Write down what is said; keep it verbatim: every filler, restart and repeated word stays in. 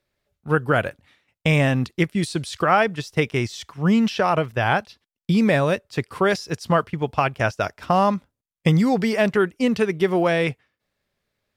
regret it. And if you subscribe, just take a screenshot of that, email it to Chris at smart people podcast dot com, and you will be entered into the giveaway.